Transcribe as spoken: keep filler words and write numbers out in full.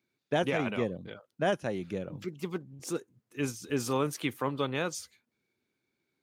That's yeah, how you get them. Yeah. That's how you get them. But, but is is Zelensky from Donetsk?